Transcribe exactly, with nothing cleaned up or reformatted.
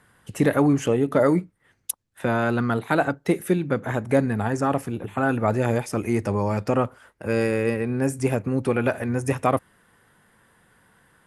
كتيرة قوي وشيقة قوي. فلما الحلقة بتقفل ببقى هتجنن، عايز اعرف ال- الحلقة اللي بعديها هيحصل ايه. طب هو يا ترى آه، الناس دي هتموت ولا لا؟ الناس دي هتعرف